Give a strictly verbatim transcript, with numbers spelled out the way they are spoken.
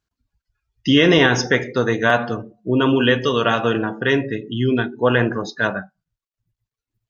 Tiene aspecto de gato, un amuleto dorado en la frente y una cola enroscada.